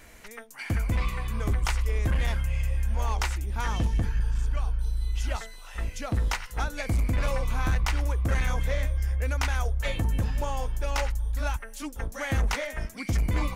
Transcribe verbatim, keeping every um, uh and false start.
No, you scared now. Marcy, how? Just play. Just. I let them know how I do it round here. And I'm out eight in the mall, dog. Clock two around here. What you do